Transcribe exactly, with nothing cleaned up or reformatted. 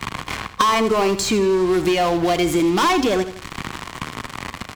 I'm going to reveal what is in my daily